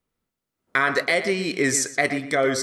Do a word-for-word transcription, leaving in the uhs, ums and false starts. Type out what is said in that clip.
And Eddie is Eddie goes